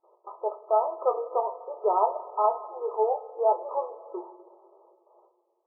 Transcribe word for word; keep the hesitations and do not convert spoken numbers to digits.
certains comme étant égales à Akihiro et à Hiromitsu.